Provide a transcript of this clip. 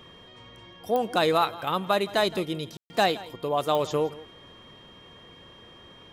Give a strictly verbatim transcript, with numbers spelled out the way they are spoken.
今回は頑張りたい時に聞きたいことわざを紹介